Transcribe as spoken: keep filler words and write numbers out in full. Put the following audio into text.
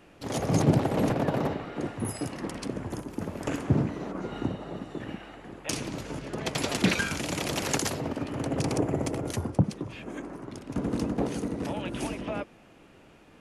Only twenty-five.